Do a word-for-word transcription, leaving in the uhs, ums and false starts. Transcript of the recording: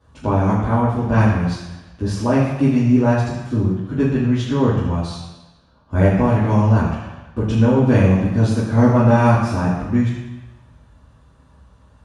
By our powerful batteries, this life-giving elastic fluid could have been restored to us. I had thought it all out, but to no avail because the carbon dioxide produced